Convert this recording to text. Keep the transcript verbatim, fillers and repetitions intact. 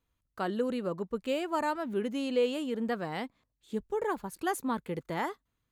கல்லூரி வகுப்புக்கே வராம விடுதியிலேயே இருந்தவன், எப்புட்றா ஃபர்ஸ்ட் கிளாஸ் மார்க் எடுத்த?